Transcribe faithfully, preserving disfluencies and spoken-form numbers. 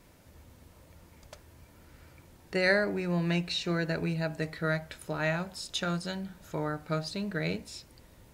There we will make sure that we have the correct flyouts chosen for posting grades.